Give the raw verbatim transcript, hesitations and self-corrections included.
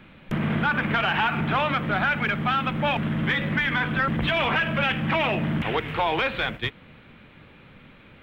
Nothing could have happened to him. If there had, we'd have found the boat. Beats me, mister. Joe, head for that cove. I wouldn't call this empty.